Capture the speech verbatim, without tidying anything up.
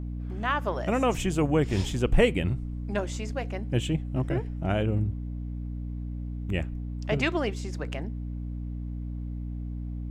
novelist. I don't know if she's a Wiccan. She's a pagan. No, she's Wiccan. Is she? Okay. Mm-hmm. I don't... Yeah. I do believe she's Wiccan.